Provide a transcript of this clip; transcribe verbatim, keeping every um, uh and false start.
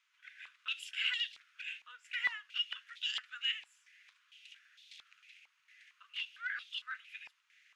I'm scared. I'm scared. I'm not prepared for this. I'm not, I'm not ready for this.